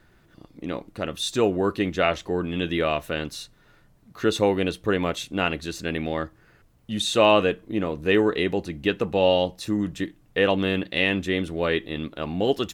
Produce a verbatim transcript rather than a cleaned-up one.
you know, kind of still working Josh Gordon into the offense. Chris Hogan is pretty much non-existent anymore. You saw that, you know, they were able to get the ball to J- Edelman and James White in a multitude